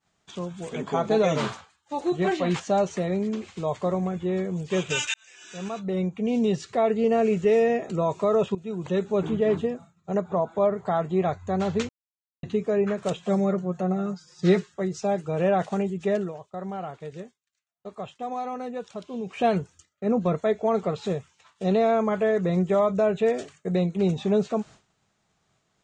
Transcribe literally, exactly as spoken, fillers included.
તો ખાતેદારો જે પૈસા સેવિંગ લોકરોમાં જે મૂકે છે એમાં બેંકની નિષ્કાળજીના લીધે લોકરો સુધી ઉધઈ પહોંચી જાય છે અને પ્રોપર કાળજી રાખતા નથી. જેથી કરીને કસ્ટમર પોતાના સેફ પૈસા ઘરે રાખવાની જગ્યાએ લોકરમાં રાખે છે. તો કસ્ટમરોને જે થતું નુકસાન એનું ભરપાઈ કોણ કરશે? એના માટે બેંક જવાબદાર છે કે બેંકની ઇન્સ્યોરન્સ કંપની?